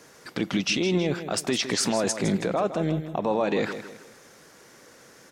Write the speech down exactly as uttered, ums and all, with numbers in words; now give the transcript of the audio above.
приключениях, о стычках с малайскими пиратами, об авариях